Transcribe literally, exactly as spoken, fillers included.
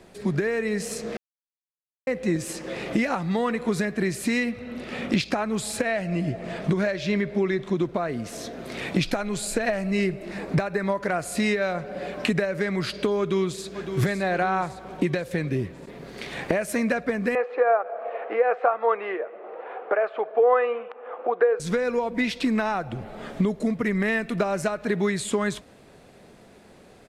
poderes e harmônicos entre si, está no cerne do regime político do país. Está no cerne da democracia que devemos todos venerar e defender. Essa independência e essa harmonia pressupõem o desvelo obstinado no cumprimento das atribuições